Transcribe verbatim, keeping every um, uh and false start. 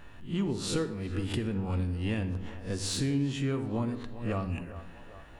You will certainly be given one in the end, as soon as you have won it yonder.